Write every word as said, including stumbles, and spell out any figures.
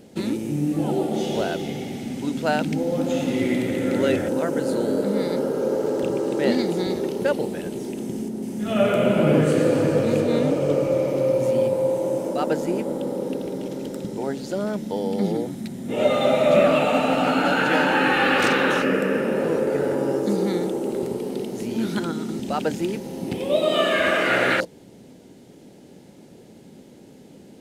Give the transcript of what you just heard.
Hmm? Plab. Blue plab. Like Arbazul. Mm-hmm. Mints. Mm-hmm. Double mints. Mm-hmm. Zeeb. Baba Zeeb. For example. Mm-hmm. Gel. Mm-hmm. Zeeb. Uh-huh. Baba Zeeb.